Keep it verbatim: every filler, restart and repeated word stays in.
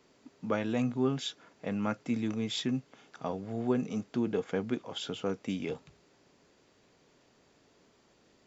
bilinguals and multilingualism are woven into the fabric of society here